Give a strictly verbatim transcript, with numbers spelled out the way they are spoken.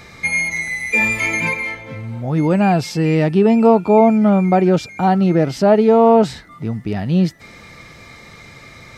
Muy buenas, eh, aquí vengo con varios aniversarios de un pianista